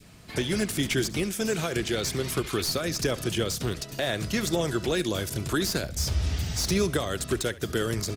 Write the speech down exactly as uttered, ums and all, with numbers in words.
The unit features infinite height adjustment for precise depth adjustment and gives longer blade life than presets. Steel guards protect the bearings and